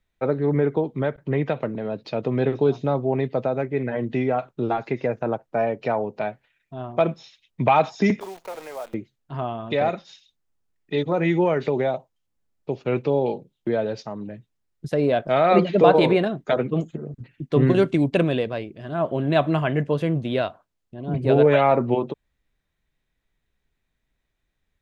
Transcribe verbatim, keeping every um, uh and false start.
था, क्योंकि मेरे को मैं नहीं था पढ़ने में अच्छा, तो मेरे को हाँ इतना वो नहीं पता था कि नाइन्टी ला के कैसा लगता है, क्या होता है। हाँ पर बात थी प्रूव करने वाली हाँ कि कर यार एक बार ईगो हर्ट हो गया तो फिर तो कोई आ जाए सामने। सही है यार। और हाँ, यहाँ पे बात ये भी है तो ना, कर तुम तुमको जो हम्म ट्यूटर मिले भाई है ना, उनने अपना हंड्रेड परसेंट दिया है ना, कि अगर वो भाई यार वो तो